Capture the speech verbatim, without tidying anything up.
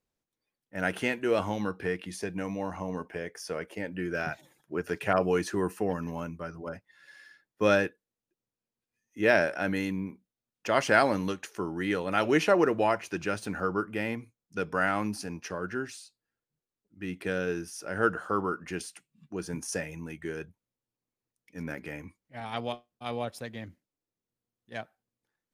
And I can't do a homer pick. You said no more homer picks, so I can't do that with the Cowboys, who are four and one, by the way. But yeah, I mean, Josh Allen looked for real. And I wish I would have watched the Justin Herbert game, the Browns and Chargers, because I heard Herbert just was insanely good in that game. Yeah, I, wa- I watched that game. Yeah.